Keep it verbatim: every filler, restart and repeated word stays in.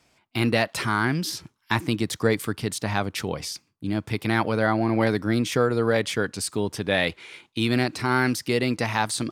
And at times, I think it's great for kids to have a choice. You know, picking out whether I want to wear the green shirt or the red shirt to school today. Even at times, getting to have some